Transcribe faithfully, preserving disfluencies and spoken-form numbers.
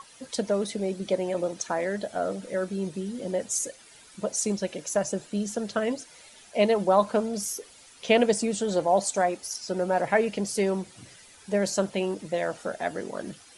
to those who may be getting a little tired of Airbnb and it's what seems like excessive fees sometimes. And it welcomes cannabis users of all stripes. So no matter how you consume, there's something there for everyone.